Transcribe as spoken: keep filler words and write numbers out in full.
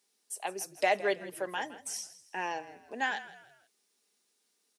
I was bedridden for months. Um, not